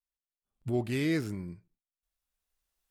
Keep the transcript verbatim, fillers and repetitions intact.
Vogesen